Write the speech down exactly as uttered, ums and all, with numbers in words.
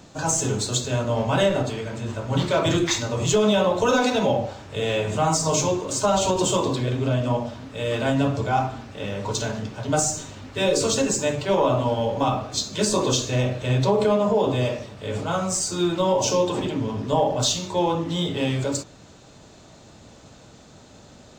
カッセル、そしてあのマレーナという映画に出てたモニカ・ベルッチなど、非常にあのこれだけでも、えー、フランスのショートスターショートショートと言えるぐらいの、えー、ラインナップが、えー、こちらにあります。でそしてですね、今日はあの、まあ、ゲストとして、えー、東京の方で、えー、フランスのショートフィルムの、まあ、進行に、えー、